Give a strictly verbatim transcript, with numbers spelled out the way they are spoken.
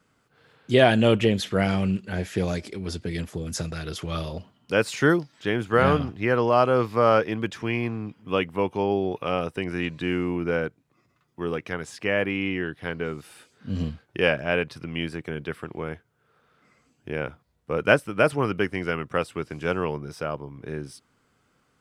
Yeah, I know James Brown. I feel like it was a big influence on that as well. That's true. James Brown, yeah. He had a lot of uh, in-between like vocal uh, things that he'd do that were like kind of scatty or kind of, mm-hmm. yeah, added to the music in a different way. Yeah, but that's the, that's one of the big things I'm impressed with in general in this album is